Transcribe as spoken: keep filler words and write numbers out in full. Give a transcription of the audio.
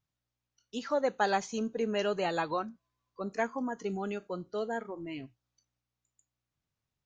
Hijo de Palacín I de Alagón, contrajo matrimonio con Toda Romeo.